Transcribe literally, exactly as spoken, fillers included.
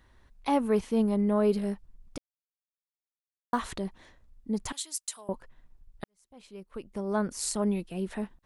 Everything annoyed her. Laughter, Natasha's talk, and especially a quick glance Sonia gave her.